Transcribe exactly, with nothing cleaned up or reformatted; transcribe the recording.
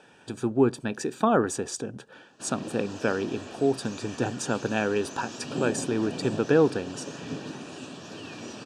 of the wood makes it fire resistant, something very important in dense urban areas packed closely with timber buildings.